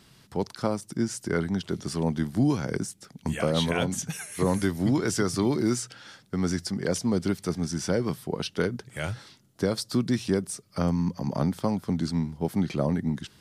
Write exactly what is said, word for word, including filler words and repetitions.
Podcast ist, der Ringelstädters Rendezvous heißt. Und ja, bei einem Rend- Rendezvous es ja so ist, wenn man sich zum ersten Mal trifft, dass man sich selber vorstellt, ja. darfst du dich jetzt ähm, am Anfang von diesem hoffentlich launigen Gespräch